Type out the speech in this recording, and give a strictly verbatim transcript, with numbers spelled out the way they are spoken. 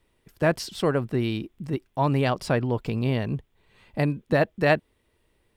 If that's sort of the the on the outside looking in, and that that